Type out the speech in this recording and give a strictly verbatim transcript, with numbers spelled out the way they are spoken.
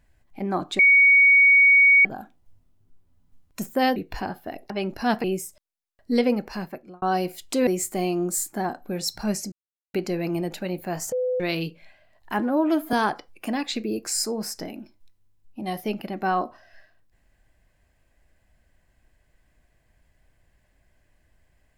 and not just other. The third, be perfect, having perfect, living a perfect life, doing these things that we're supposed to be doing in the twenty-first century, and all of that can actually be exhausting. You know, thinking about